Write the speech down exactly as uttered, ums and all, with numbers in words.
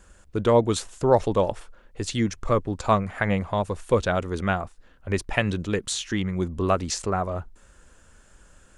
The dog was throttled off, his huge purple tongue hanging half a foot out of his mouth, and his pendant lips streaming with bloody slaver.